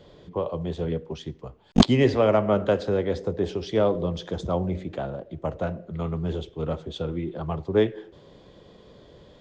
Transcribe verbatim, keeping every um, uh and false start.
el més aviat possible. Quin és el gran avantatge d'aquesta T social? Doncs que està unificada i, per tant, no només es podrà fer servir a Martorell,